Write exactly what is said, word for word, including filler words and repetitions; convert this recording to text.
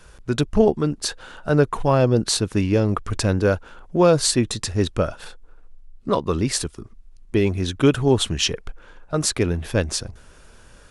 The deportment and acquirements of the young pretender were suited to his birth, not the least of them being his good horsemanship and skill in fencing.